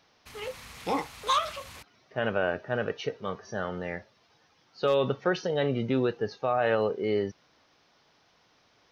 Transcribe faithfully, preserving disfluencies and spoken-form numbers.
Yeah. Kind of a kind of a chipmunk sound there. So the first thing I need to do with this file is